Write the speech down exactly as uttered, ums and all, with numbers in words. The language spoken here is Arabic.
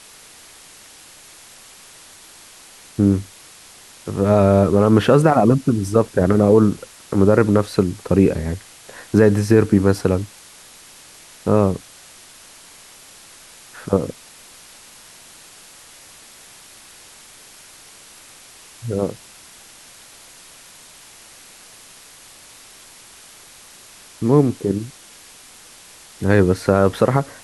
مم. ف- انا مش قصدي على الونسو بالظبط، يعني انا اقول مدرب نفس الطريقه يعني، زي ديزيربي مثلا. اه. ف... آه. ممكن. ايوه بس بصراحه